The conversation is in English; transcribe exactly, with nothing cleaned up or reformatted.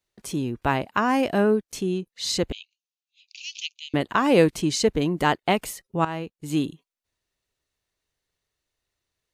to you by I O T Shipping. Contact them at I O T shipping dot X Y Z.